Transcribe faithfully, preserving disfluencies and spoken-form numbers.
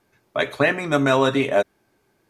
By claiming the melody as